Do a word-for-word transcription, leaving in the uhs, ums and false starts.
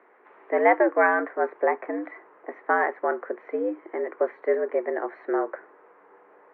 The level ground was blackened as far as one could see, and it was still given off smoke.